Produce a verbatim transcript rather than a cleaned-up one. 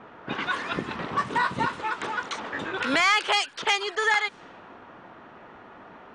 Man, can, can you do that again?